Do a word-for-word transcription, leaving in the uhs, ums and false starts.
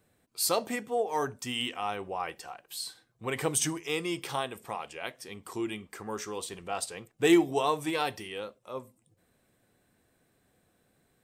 Some people are D I Y types. When it comes to any kind of project, including commercial real estate investing, they love the idea of